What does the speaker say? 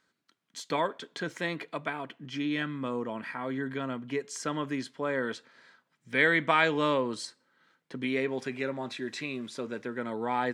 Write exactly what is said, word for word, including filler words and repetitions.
Start to think about G M mode on how you're going to get some of these players very buy lows to be able to get them onto your team so that they're going to rise